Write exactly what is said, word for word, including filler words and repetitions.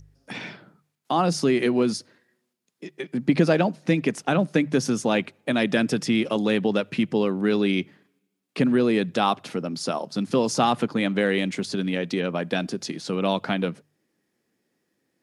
honestly, it was it, because I don't think it's, I don't think this is like an identity, a label that people are really can really adopt for themselves. And philosophically, I'm very interested in the idea of identity. So it all kind of